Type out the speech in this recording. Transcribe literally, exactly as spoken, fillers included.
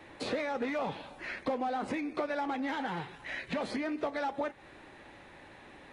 Sea Dios, como a las cinco de la mañana, yo siento que la puerta